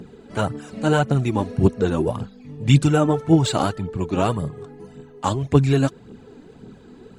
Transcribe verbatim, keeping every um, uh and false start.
talatang limampu't dalawa. Dito lamang po sa ating programang Ang Paglalakbay